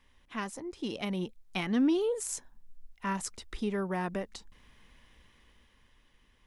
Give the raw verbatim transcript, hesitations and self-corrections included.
"Hasn't he any enemies?" asked Peter Rabbit.